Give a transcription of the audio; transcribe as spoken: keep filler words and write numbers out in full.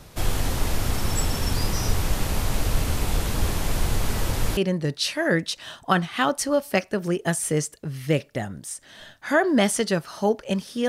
in the church on how to effectively assist victims. Her message of hope and healing